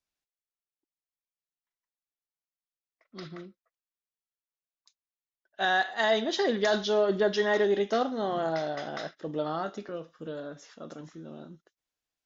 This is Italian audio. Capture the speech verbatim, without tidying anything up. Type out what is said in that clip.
Mhm. Eh, eh, invece il viaggio, il viaggio in aereo di ritorno è, è problematico oppure si fa tranquillamente?